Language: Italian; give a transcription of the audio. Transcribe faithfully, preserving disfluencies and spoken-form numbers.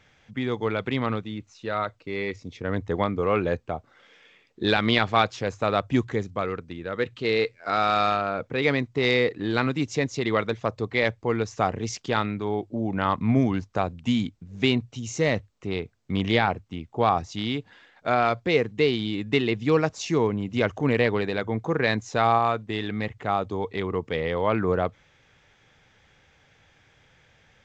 subito con la prima notizia che sinceramente quando l'ho letta la mia faccia è stata più che sbalordita, perché uh, praticamente la notizia in sé riguarda il fatto che Apple sta rischiando una multa di ventisette miliardi quasi uh, per dei, delle violazioni di alcune regole della concorrenza del mercato europeo. Allora,